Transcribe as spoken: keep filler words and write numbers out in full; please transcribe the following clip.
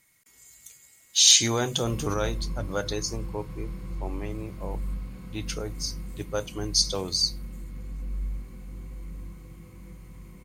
She went on to write advertising copy for many of Detroit's department stores.